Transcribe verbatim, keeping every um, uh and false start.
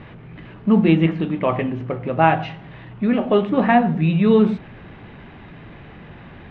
No basics will be taught in this particular batch. You will also have videos